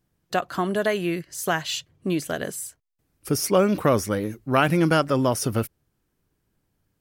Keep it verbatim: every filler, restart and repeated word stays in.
dot com dot a u slash newsletters. For Sloane Crosley, writing about the loss of a